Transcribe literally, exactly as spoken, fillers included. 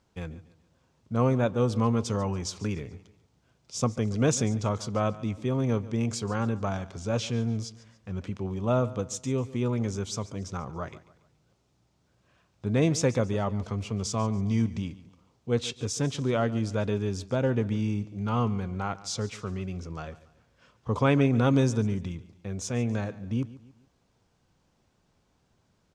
And knowing that those moments are always fleeting. Something's Missing talks about the feeling of being surrounded by possessions and the people we love, but still feeling as if something's not right. The namesake of the album comes from the song New Deep, which essentially argues that it is better to be numb and not search for meanings in life, proclaiming numb is the new deep and saying that deep